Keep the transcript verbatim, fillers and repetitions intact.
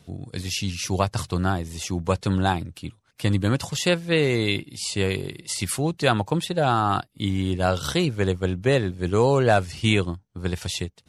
איזושהי שורה תחתונה, איזשהו bottom line, כאילו. כי אני באמת חושב שספרות, המקום שלה היא להרחיב ולבלבל ולא להבהיר ולפשט.